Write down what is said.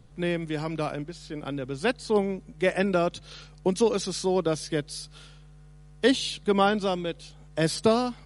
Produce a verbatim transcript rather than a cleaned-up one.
nehmen. Wir haben da ein bisschen an der Besetzung geändert. Und so ist es so, dass jetzt ich gemeinsam mit Esther